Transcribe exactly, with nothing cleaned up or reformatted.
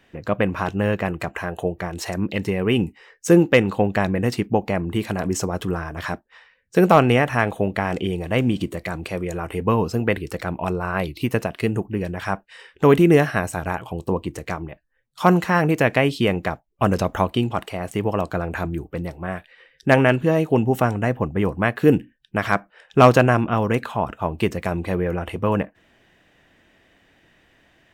เนี่ยก็เป็นพาร์ทเนอร์กันกับทางโครงการแชมป์ Engineering ซึ่งเป็นโครงการ Mentorship โปรแกรมที่คณะวิศวะจุฬานะครับซึ่งตอนนี้ทางโครงการเองได้มีกิจกรรม Career Roundtable ซึ่งเป็นกิจกรรมออนไลน์ที่จะจัดขึ้นทุกเดือนนะครับโดยที่เนื้อหาสาระของตัวกิจกรรมเนี่ยค่อนข้างที่จะใกล้เคียงกับ On the Job Talking Podcast ที่พวกเรากำลังทำอยู่เป็นอย่างมากดังนั้นเพื่อให้คุณผู้ฟังได้ผลประโยชน์มากขึ้นนะครับเราจะนำเอาเรคคอร์ดของกิจกรรม Career Roundtable เนี่ย